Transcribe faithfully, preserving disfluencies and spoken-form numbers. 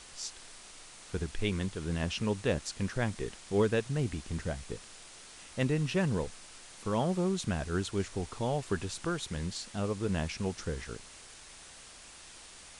for the payment of the national debts contracted or that may be contracted, and in general for all those matters which will call for disbursements out of the national treasury.